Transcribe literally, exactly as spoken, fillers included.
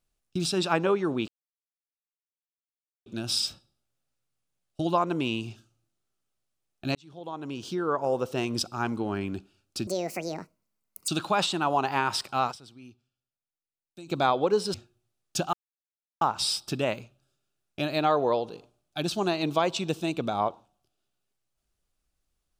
He says, I know your weakness. Hold on to me. And as you hold on to me, here are all the things I'm going to do for you. So the question I want to ask us as we think about what is this to us today in, in our world, I just want to invite you to think about